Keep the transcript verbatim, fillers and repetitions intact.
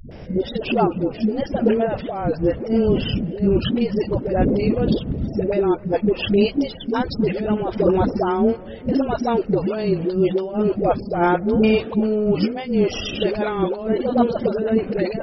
Nessa primeira fase, temos, temos quinze cooperativas que receberam aqui os kits. Antes tiveram uma formação, essa formação que vem do ano passado, e com os meios chegaram agora, então estamos a fazer a entrega